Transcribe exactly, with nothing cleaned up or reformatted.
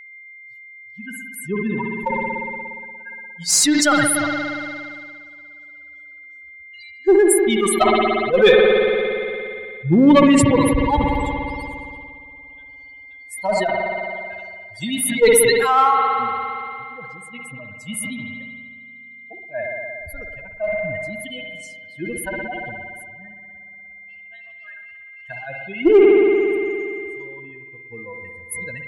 이래서 지옥이 올一瞬じゃないですか。スピードスター。やべえ。ノーダメージポーズパーフェクト。スタジアム ジースリーエックス で、あー僕は ジースリーエックス の前に ジースリー みたいな。今回、そのキャラクター的には ジースリーエックス しか収録されてないと思うんですよね。かっこいい。そういうところで、じゃあ次だね。